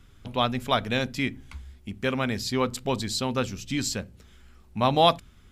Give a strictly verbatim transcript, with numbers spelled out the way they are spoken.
autuado em flagrante e permaneceu à disposição da Justiça. Uma moto